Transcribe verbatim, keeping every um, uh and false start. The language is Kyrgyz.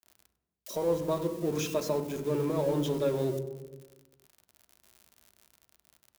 Короз багып урушка салып жүргөнүмө он жылдай болуп.